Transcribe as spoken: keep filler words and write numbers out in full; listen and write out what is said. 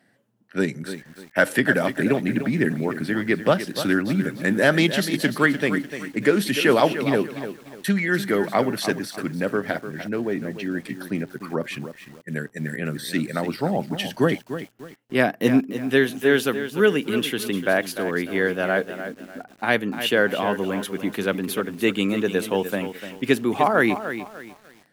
things have figured out they don't need to be there anymore because they're going to get busted, so they're leaving. And I mean, it's just it's a great thing. It goes to show, I, you know, two years ago I would have said this could never happen. There's no way Nigeria could clean up the corruption in their in their N O C, and I was wrong, which is great. Yeah, and, and there's there's a really interesting backstory here that I I haven't shared all the links with you because I've been sort of digging into this whole thing because Buhari